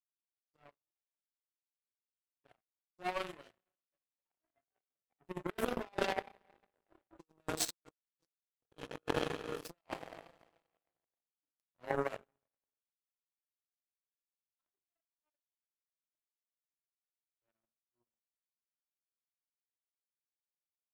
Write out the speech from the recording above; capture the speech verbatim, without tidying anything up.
So anyway, the reason why all right.